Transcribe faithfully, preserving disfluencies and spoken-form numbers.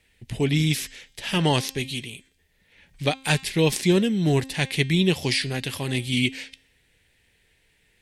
پلیس تماس بگیریم و اطرافیان مرتکبین خشونت خانگی